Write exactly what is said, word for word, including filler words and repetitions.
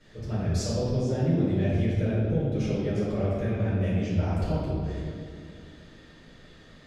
Ott már nem szabad hozzá nyúlni, mert hirtelen pontos, ahogy az a karakter már nem is bántható.